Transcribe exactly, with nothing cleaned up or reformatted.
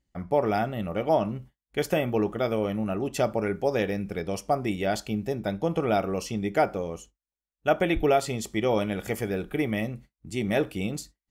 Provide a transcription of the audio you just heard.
en Portland, en Oregón, que está involucrado en una lucha por el poder entre dos pandillas que intentan controlar los sindicatos. La película se inspiró en el jefe del crimen, Jim Elkins,